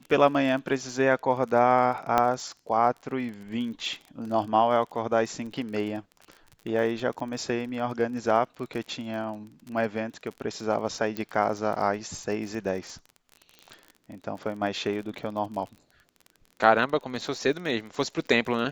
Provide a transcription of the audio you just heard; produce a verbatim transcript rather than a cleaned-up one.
pela manhã precisei acordar às quatro e vinte. O normal é acordar às cinco e meia. E aí já comecei a me organizar porque tinha um, um evento que eu precisava sair de casa às seis e dez. Então foi mais cheio do que o normal. Caramba, começou cedo mesmo. Fosse pro templo, né?